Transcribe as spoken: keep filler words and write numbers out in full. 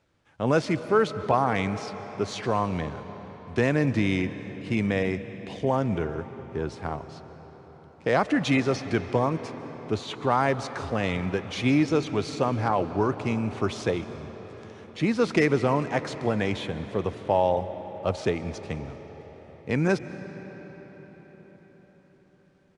unless he first binds the strong man. Then indeed he may plunder his house. Okay, after Jesus debunked the scribes' claim that Jesus was somehow working for Satan, Jesus gave his own explanation for the fall of Satan's kingdom. In this